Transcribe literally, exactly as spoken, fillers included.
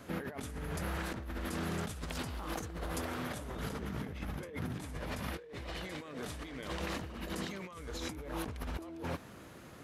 Here it comes. Awesome. Fish, big female, big, humongous female, humongous female.